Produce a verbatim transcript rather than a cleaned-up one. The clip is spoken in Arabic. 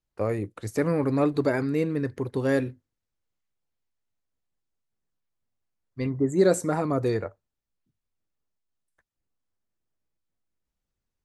طيب كريستيانو رونالدو بقى منين من البرتغال؟ من جزيرة اسمها ماديرا.